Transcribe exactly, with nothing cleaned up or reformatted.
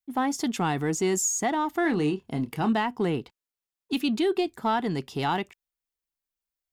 advice to drivers is set off early and come back late. If you do get caught in the chaotic